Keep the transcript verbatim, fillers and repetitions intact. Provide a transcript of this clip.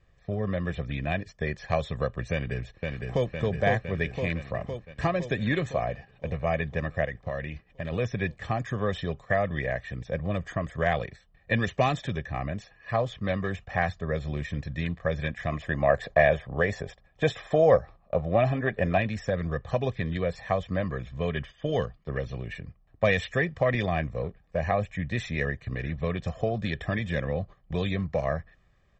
Four members of the United States House of Representatives, quote, go back where they came from. Comments that unified a divided Democratic Party and elicited controversial crowd reactions at one of Trump's rallies. In response to the comments, House members passed a resolution to deem President Trump's remarks as racist. Just four of one hundred ninety-seven Republican U S House members voted for the resolution. By a straight party line vote, the House Judiciary Committee voted to hold the Attorney General, William Barr,